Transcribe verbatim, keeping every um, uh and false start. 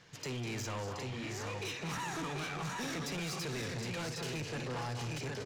fifteen years old, fifteen years old, continues to live, and you got to keep it alive and keep it